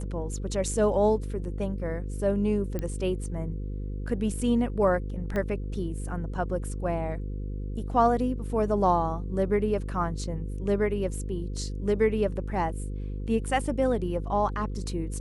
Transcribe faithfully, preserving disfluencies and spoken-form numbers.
principles which are so old for the thinker, so new for the statesman, could be seen at work in perfect peace on the public square. Equality before the law, liberty of conscience, liberty of speech, liberty of the press, the accessibility of all aptitudes